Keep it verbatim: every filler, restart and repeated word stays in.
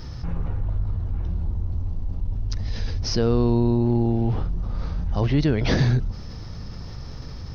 So, how are you doing?